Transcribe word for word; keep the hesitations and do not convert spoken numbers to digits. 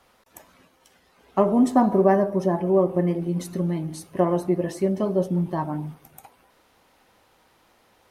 Alguns van provar de posar-lo al panell d'instruments, però les vibracions el desmuntaven.